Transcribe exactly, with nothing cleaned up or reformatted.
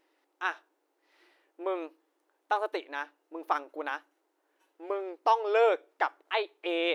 อ่ะมึงตั้งสตินะมึงฟังกูนะมึงต้องเลิกกับไอ้เอ